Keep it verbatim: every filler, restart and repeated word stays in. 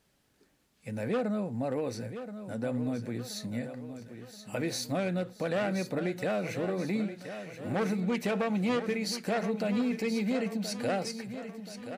И, наверное, в морозы надо мной будет снег, а весной над полями пролетят журавли. Может быть, обо мне перескажут они, ты не верить им сказкам.